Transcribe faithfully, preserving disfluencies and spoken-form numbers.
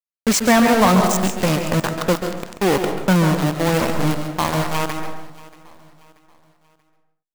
We scrambled along the steep bank and got close to the pool that burned and boiled in the falling water.